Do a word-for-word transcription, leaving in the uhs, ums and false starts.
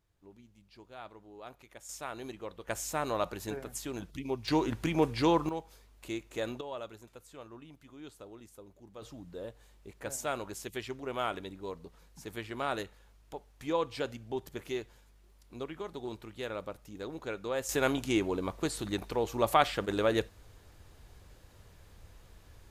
lo vidi giocare proprio anche Cassano. Io mi ricordo Cassano alla Sì. presentazione, il primo, gio- il primo giorno che, che andò alla presentazione all'Olimpico. Io stavo lì, stavo in curva sud, eh, e Sì. Cassano che si fece pure male, mi ricordo, si fece male, po- pioggia di botte, perché non ricordo contro chi era la partita. Comunque doveva essere amichevole, ma questo gli entrò sulla fascia per levargli